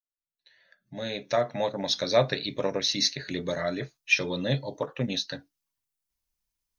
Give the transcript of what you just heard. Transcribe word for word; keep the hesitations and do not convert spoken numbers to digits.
Ми так можемо сказати і про російських лібералів, що вони опортуністи.